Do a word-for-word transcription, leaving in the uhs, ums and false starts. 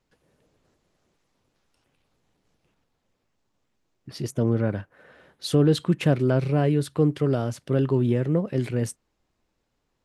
Sí, está muy rara. Solo escuchar las radios controladas por el gobierno, el resto